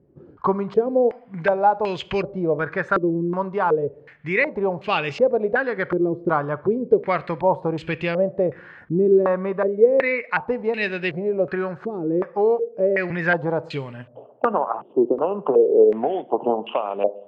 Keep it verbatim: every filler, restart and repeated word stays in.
Cominciamo dal lato sportivo, perché è stato un mondiale direi trionfale sia per l'Italia che per l'Australia, quinto e quarto posto rispettivamente nel medagliere. A te viene da definirlo trionfale o è un'esagerazione? No, no, assolutamente è molto trionfale.